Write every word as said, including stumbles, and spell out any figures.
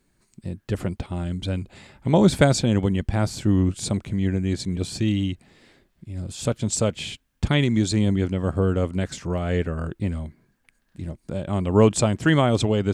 at different times. And I'm always fascinated when you pass through some communities and you'll see, you know, such and such tiny museum you've never heard of next right, or, you know, you know, on the road sign three miles away, this